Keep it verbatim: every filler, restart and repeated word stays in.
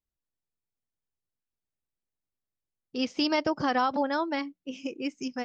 इसी में तो खराब हूं ना मैं इसी में